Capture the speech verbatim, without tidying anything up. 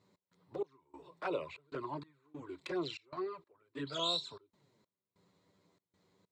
Bonjour. Alors, je vous donne rendez-vous le quinze juin pour le débat sur le